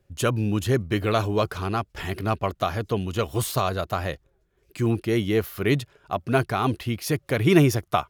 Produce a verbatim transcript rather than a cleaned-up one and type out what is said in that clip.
جب مجھے بگڑا ہوا کھانا پھینکنا پڑتا ہے تو مجھے غصہ آ جاتا ہے کیونکہ یہ فریج اپنا کام ٹھیک سے کر ہی نہیں سکتا۔